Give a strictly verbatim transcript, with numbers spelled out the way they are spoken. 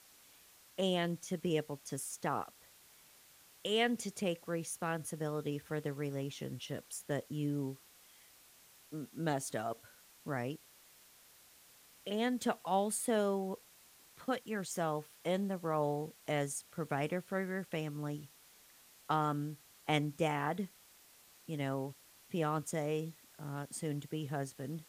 and to be able to stop and to take responsibility for the relationships that you m- messed up, right? And to also put yourself in the role as provider for your family, um, and dad, you know, fiance, uh, soon to be husband,